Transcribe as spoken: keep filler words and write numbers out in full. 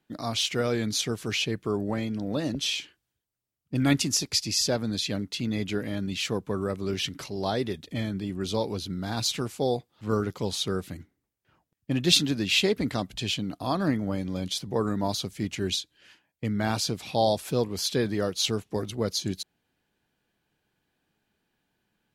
Australian surfer shaper Wayne Lynch. In nineteen sixty-seven, this young teenager and the shortboard revolution collided, and the result was masterful vertical surfing. In addition to the shaping competition honoring Wayne Lynch, the boardroom also features a massive hall filled with state-of-the-art surfboards, wetsuits,